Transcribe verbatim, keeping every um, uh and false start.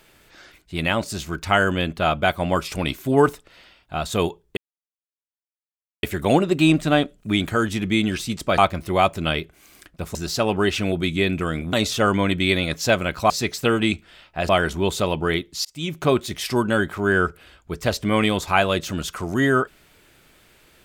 He announced his retirement uh, back on March twenty-fourth. Uh, so if you're going to the game tonight, we encourage you to be in your seats by talking throughout the night. The, the celebration will begin during a nice ceremony beginning at seven o'clock, six thirty, as Flyers will celebrate Steve Coates' extraordinary career with testimonials, highlights from his career,